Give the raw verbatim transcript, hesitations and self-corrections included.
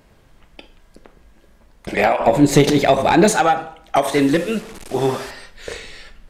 Ja, offensichtlich auch woanders, aber auf den Lippen. Oh.